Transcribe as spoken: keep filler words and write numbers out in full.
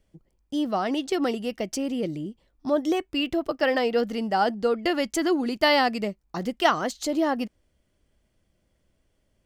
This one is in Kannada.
ಈ ವಾಣಿಜ್ಯ ಮಳಿಗೆ ಕಚೇರಿಯಲ್ಲಿ ಮೊದ್ಲೇ ಪೀಠೋಪಕರಣ ಇರೋದ್ರಿಂದ ದೊಡ್ಡ ವೆಚ್ಚದ ಉಳಿತಾಯ ಆಗಿದೆ, ಅದಕ್ಕೆ ಆಶ್ಚರ್ಯ ಆಗಿದೆ.